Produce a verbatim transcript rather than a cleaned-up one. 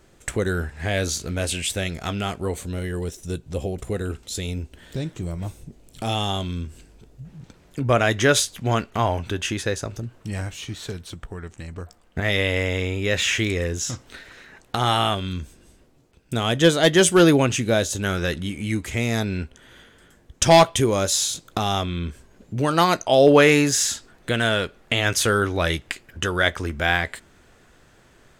Twitter has a message thing. I'm not real familiar with the, the whole Twitter scene. Thank you, Emma. Um, but I just want... Oh, did she say something? Yeah, she said supportive neighbor. Hey, yes, she is. um, no, I just I just really want you guys to know that you, you can talk to us. Um, we're not always going to answer, like, directly back.